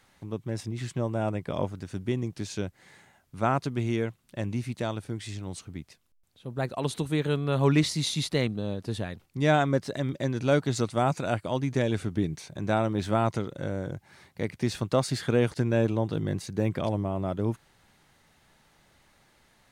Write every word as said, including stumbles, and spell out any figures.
Omdat mensen niet zo snel nadenken over de verbinding tussen waterbeheer en die vitale functies in ons gebied. Zo blijkt alles toch weer een uh, holistisch systeem uh, te zijn. Ja, en, met, en, en het leuke is dat water eigenlijk al die delen verbindt. En daarom is water... Uh, kijk, het is fantastisch geregeld in Nederland en mensen denken allemaal... nou, er hoeft